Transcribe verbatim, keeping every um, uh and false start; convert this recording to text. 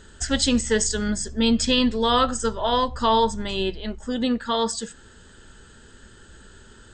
switching systems maintained logs of all calls made, including calls to